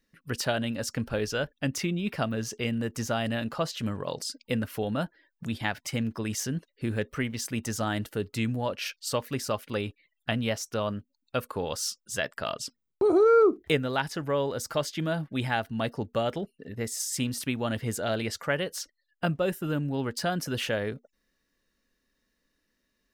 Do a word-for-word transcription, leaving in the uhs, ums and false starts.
returning as composer, and two newcomers in the designer and costumer roles. In the former, we have Tim Gleason, who had previously designed for Doomwatch, Softly Softly, and yes, Don, of course, Z-Cars. Woohoo! In the latter role as costumer, we have Michael Birdle. This seems to be one of his earliest credits, and both of them will return to the show